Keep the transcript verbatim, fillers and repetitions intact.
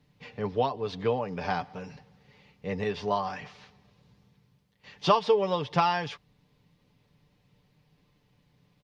and what was going to happen in his life. It's also one of those times